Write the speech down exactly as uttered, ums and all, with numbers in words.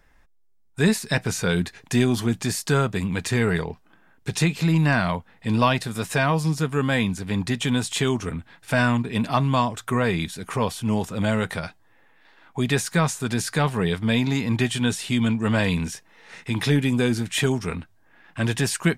This episode deals with disturbing material, particularly now in light of the thousands of remains of Indigenous children found in unmarked graves across North America. We discuss the discovery of mainly Indigenous human remains, including those of children, and a description